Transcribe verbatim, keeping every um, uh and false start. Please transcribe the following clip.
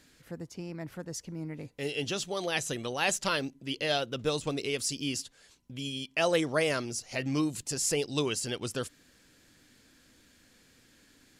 for the team and for this community. And, and just one last thing. The last time the uh, the Bills won the A F C East, the L A Rams had moved to Saint Louis, and it was their